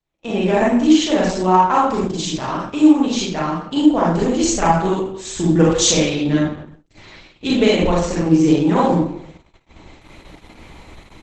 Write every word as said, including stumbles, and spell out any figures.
e ne garantisce la sua autenticità e unicità in quanto registrato su blockchain. Il bene può essere un disegno,